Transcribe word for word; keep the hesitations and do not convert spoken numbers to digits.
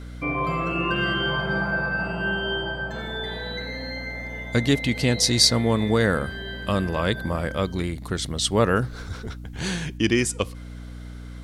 A gift you can't see someone wear, unlike my ugly Christmas sweater. It is of